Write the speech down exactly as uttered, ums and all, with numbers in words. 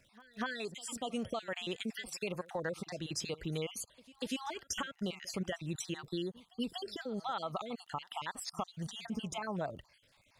Hi, this is Megan Clarity, investigative reporter for W T O P News. If you like top news from W T O P, we think you'll love our podcast called the D M P Download.